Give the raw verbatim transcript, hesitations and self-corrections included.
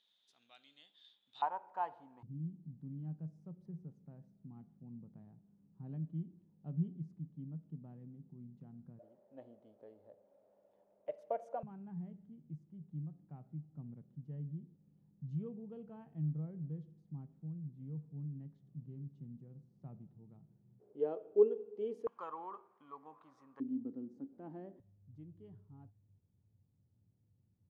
अंबानी ने भारत का ही नहीं दुनिया का सबसे सस्ता स्मार्टफोन बताया। हालांकि अभी इसकी कीमत के बारे में कोई जानकारी नहीं दी गई है। एक्सपर्ट्स का मानना है कि इसकी कीमत काफ़ी कम रखी जाएगी। जियो गूगल का एंड्रॉयड बेस्ड स्मार्टफोन जियो फोन नेक्स्ट गेम चेंजर साबित होगा। यह उन तीस करोड़ लोगों की जिंदगी बदल सकता है जिनके हाथ